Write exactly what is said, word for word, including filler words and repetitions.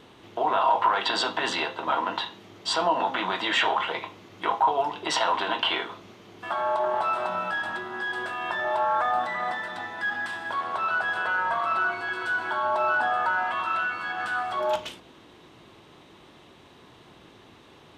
All our operators are busy at the moment. Someone will be with you shortly. Your call is held in a queue.